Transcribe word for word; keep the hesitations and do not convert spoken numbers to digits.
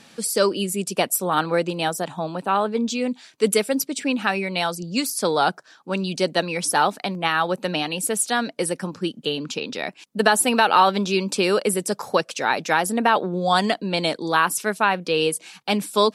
So easy to get salon-worthy nails at home with Olive and June. The difference between how your nails used to look when you did them yourself and now with the Mani system is a complete game changer. The best thing about Olive and June too is it's a quick dry. Dries in about one minute, lasts for five days, and full